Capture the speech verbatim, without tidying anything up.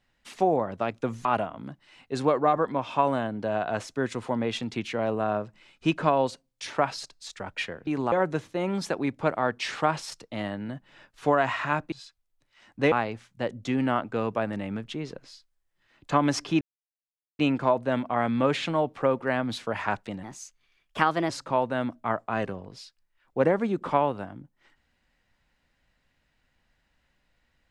four, like the bottom, is what Robert Mulholland, uh, a spiritual formation teacher I love, he calls trust structure. They are the things that we put our trust in for a happy life that do not go by the name of Jesus. Thomas Keating called them our emotional programs for happiness. Calvinists call them our idols. Whatever you call them,